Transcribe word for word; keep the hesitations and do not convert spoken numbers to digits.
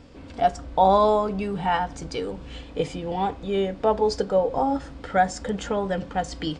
That's all you have to do. If you want your bubbles to go off, press Control, then press B.